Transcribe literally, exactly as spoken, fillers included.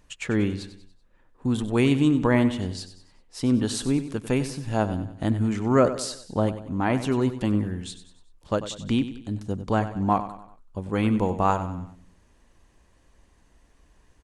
trees, whose waving branches seem to sweep the face of heaven, and whose roots, like miserly fingers, clutch deep into the black muck of Rainbow Bottom.